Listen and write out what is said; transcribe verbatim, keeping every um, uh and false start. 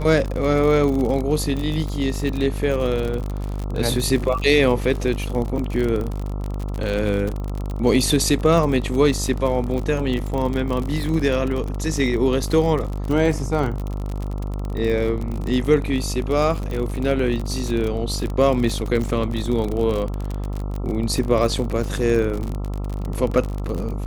Ouais, ouais, ouais, où en gros c'est Lily qui essaie de les faire euh, ouais. se séparer, et en fait tu te rends compte que... Euh, bon, ils se séparent, mais tu vois, ils se séparent en bons termes, et ils font même un bisou derrière le... Tu sais, c'est au restaurant, là. Ouais, c'est ça, ouais. Et, euh, et ils veulent qu'ils se séparent, et au final, ils disent euh, on se sépare, mais ils se sont quand même fait un bisou, en gros, euh, ou une séparation pas très... Euh, enfin, pas, pas...